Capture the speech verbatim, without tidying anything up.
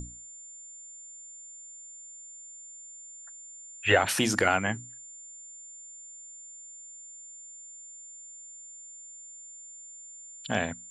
Já fisgar, né? É.